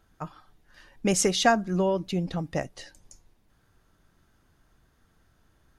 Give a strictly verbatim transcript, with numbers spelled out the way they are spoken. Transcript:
mais s'échappe lors d'une tempête.